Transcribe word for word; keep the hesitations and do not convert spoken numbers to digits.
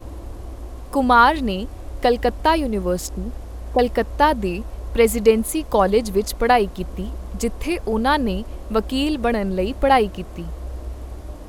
ਕੁਮਾਰ ਨੇ ਕਲਕੱਤਾ ਯੂਨੀਵਰਸਿਟੀ, ਕਲਕੱਤਾ ਦੇ presidency college ਵਿੱਚ ਪੜ੍ਹਾਈ ਕੀਤੀ, ਜਿੱਥੇ ਉਨ੍ਹਾਂ ਨੇ ਵਕੀਲ ਬਣਨ ਲਈ ਪੜ੍ਹਾਈ ਕੀਤੀ।